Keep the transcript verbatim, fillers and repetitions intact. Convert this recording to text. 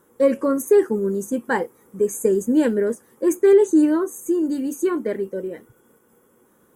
El Consejo Municipal, de seis miembros, está elegido sin división territorial.